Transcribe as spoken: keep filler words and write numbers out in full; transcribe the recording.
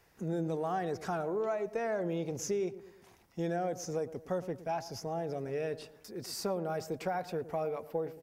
And then the line is kind of right there. I mean, you can see, you know, it's like the perfect fastest lines on the edge. It's so nice. The tracks are probably about